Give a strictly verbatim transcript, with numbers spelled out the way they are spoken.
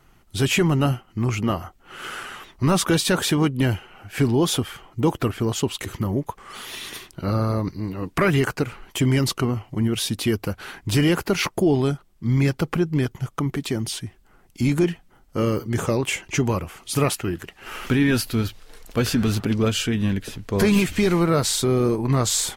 Зачем она нужна? У нас в гостях сегодня философ, доктор философских наук, проректор Тюменского университета, директор школы метапредметных компетенций Игорь Михайлович Чубаров. Здравствуй, Игорь. Приветствую. Спасибо за приглашение, Алексей Павлович. Ты не в первый раз у нас